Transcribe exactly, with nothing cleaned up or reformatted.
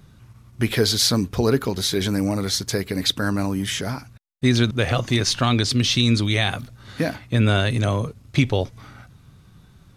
because of some political decision. They wanted us to take an experimental use shot. These are the healthiest, strongest machines we have. Yeah. In the, you know, people.